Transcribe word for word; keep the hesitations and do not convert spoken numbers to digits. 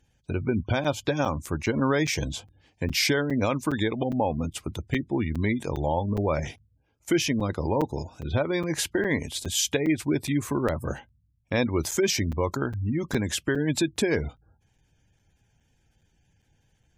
that have been passed down for generations, and sharing unforgettable moments with the people you meet along the way. Fishing like a local is having an experience that stays with you forever. And with Fishing Booker, you can experience it too.